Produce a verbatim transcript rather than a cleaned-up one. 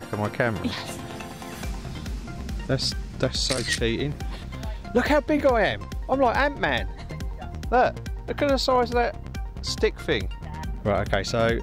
Look at my camera. Yes. That's that's so cheating. Look how big I am. I'm like Ant-Man. Look, look at the size of that stick thing. Right, okay, so